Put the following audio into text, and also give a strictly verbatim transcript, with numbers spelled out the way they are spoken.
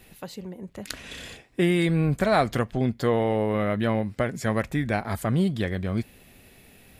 facilmente. E tra l'altro appunto abbiamo, siamo partiti da A Famiglia, che abbiamo visto